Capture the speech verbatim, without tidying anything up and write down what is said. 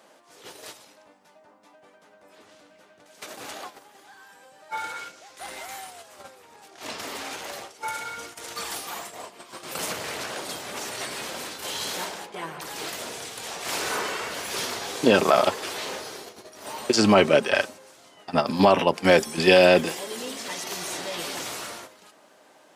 يلا This is my bad يعني. أنا مرة طمعت بزيادة.